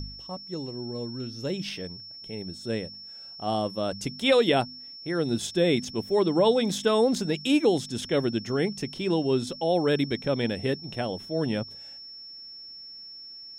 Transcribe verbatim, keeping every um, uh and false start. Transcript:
popularization, I can't even say it, of uh, tequila here in the States. Before the Rolling Stones and the Eagles discovered the drink, tequila was already becoming a hit in California.